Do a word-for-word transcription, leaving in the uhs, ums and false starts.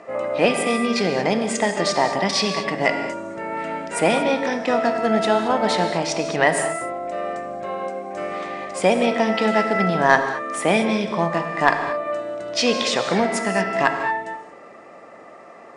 へいせいにじゅうよねんにスタートした新しい学部、生命環境学部の情報をご紹介していきます。生命環境学部には生命工学科、地域食物科学科、